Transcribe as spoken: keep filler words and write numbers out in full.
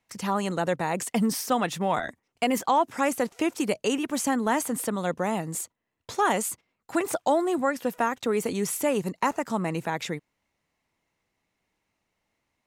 Italian leather bags, and so much more. And is all priced at fifty to eighty percent less than similar brands. Plus, Quince only works with factories that use safe and ethical manufacturing.